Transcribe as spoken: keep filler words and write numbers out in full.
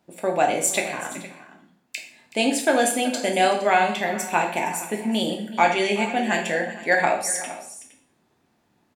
for what is to come. Thanks for listening to the No Wrong Turns podcast with me, Audrey Lee Hickman Hunter, your host.